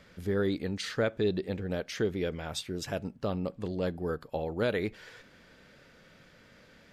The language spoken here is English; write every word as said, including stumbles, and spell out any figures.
very intrepid internet trivia masters hadn't done the legwork already.